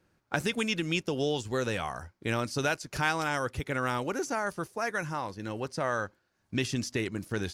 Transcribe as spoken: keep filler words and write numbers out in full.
I think we need to meet the wolves where they are, you know, and so that's Kyle and I were kicking around. What is our, for Flagrant Howls, you know, what's our mission statement for this